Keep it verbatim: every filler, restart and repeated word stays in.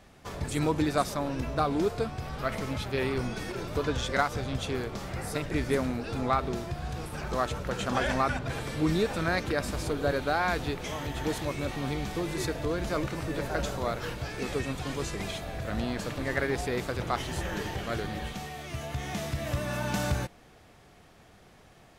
de mobilização da luta. Eu acho que a gente vê aí, um, toda desgraça, a gente sempre vê um, um lado, eu acho que pode chamar de um lado bonito, né? Que é essa solidariedade. A gente vê esse movimento no Rio em todos os setores e a luta não podia ficar de fora. Eu estou junto com vocês. Para mim, eu só tenho que agradecer e fazer parte disso tudo. Valeu, gente.